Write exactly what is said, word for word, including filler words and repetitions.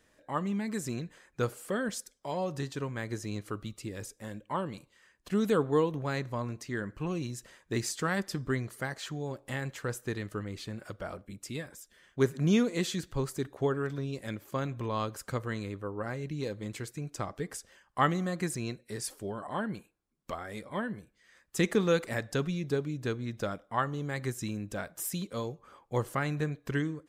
ARMY Magazine, the first all-digital magazine for B T S and ARMY. Through their worldwide volunteer employees, they strive to bring factual and trusted information about B T S. With new issues posted quarterly and fun blogs covering a variety of interesting topics, ARMY Magazine is for ARMY, by ARMY. Take a look at w w w dot army magazine dot co or find them through